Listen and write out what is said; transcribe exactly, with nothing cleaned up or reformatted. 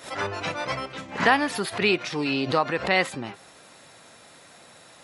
Danas uz priču i dobre pesme